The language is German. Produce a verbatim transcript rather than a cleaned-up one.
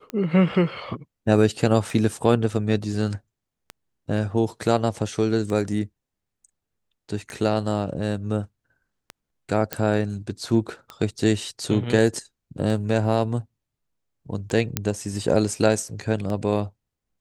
Ja, aber ich kenne auch viele Freunde von mir, die sind äh, hoch Klarna verschuldet, weil die durch Klarna ähm, gar keinen Bezug richtig zu Mhm. Geld äh, mehr haben und denken, dass sie sich alles leisten können, aber